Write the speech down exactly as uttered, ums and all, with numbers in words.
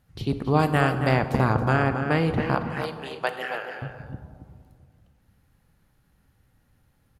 คิดว่านางแบบสามารถไม่ทำให้มีปัญหา